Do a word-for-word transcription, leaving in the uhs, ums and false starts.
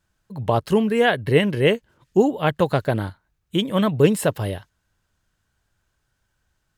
Bathroom ᱨᱮᱭᱟᱜ drain ᱨᱮ ᱩᱯ ᱟᱴᱚᱠ ᱟᱠᱟᱱᱟ ᱾ ᱤᱧ ᱚᱱᱟ ᱵᱟᱹᱧ ᱥᱟᱯᱷᱟᱭᱟ ᱾